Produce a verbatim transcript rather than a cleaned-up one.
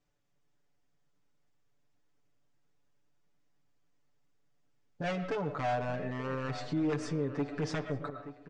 É, então, cara, é, acho que assim, tem que pensar com calma.